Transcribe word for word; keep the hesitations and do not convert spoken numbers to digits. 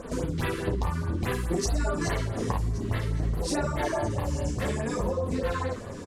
Show me, show me, and I hope you like.